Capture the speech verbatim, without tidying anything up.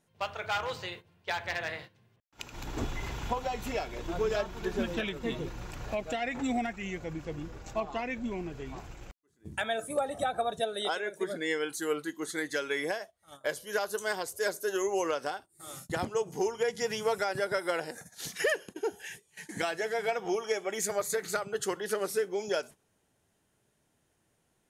पत्रकारों से क्या कह रहे हैं। हो गया इसी आ गए चलिए, औपचारिक भी होना चाहिए, कभी कभी औपचारिक भी होना चाहिए। एमएलसी वाली क्या खबर चल रही है? अरे कुछ नहीं, एमएलसी वाली कुछ नहीं चल रही है। हाँ। एसपी साहब से मैं हंसते हंसते जरूर बोल रहा था। हाँ। कि हम लोग भूल गए कि रीवा गांजा का गढ़ है। गांजा का गढ़ भूल गए, बड़ी समस्या के सामने छोटी समस्या घूम जाती।